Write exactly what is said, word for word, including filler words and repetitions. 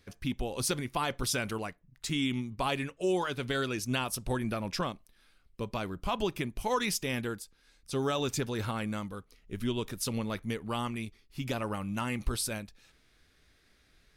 If people, seventy-five percent are like Team Biden, or at the very least not supporting Donald Trump. But by Republican Party standards, it's a relatively high number. If you look at someone like Mitt Romney, he got around nine percent.